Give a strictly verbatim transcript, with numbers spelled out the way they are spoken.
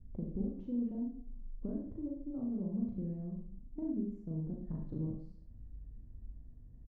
They bought children, worked a little on the raw material, and resold them afterwards.